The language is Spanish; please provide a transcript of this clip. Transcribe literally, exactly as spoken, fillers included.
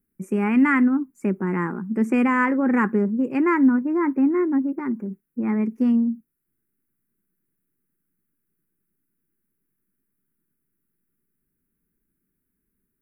Decía enano, se paraba. Entonces era algo rápido. gi- Enano, gigante, enano, gigante. Y a ver quién.